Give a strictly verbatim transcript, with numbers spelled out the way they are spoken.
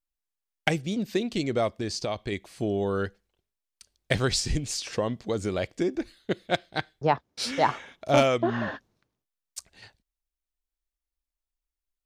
I've been thinking about this topic for ever since Trump was elected. yeah, yeah. um,